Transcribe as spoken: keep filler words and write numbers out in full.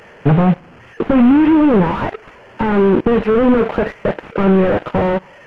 Mm-hmm. So usually not. Um, there's really no quick fix on your call.